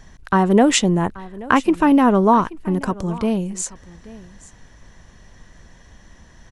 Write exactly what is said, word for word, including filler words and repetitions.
I have a notion that I, notion I can find out a lot in a couple of days.